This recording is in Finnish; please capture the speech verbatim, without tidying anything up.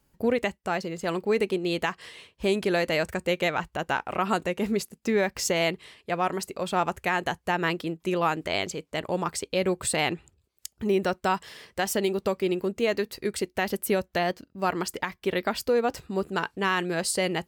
kuritettaisiin, niin siellä on kuitenkin niitä henkilöitä, jotka tekevät tätä rahan tekemistä työkseen ja varmasti osaavat kääntää tämänkin tilanteen sitten omaksi edukseen. Niin tota, tässä niin kuin toki niin kuin tietyt yksittäiset sijoittajat varmasti äkkirikastuivat, mutta mä näen myös sen, että